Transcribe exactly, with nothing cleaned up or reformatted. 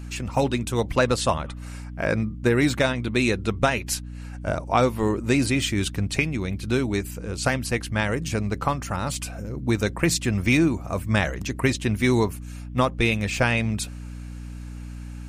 holding to a plebiscite. And there is going to be a debate uh, over these issues continuing to do with uh, same-sex marriage and the contrast uh, with a Christian view of marriage, a Christian view of not being ashamed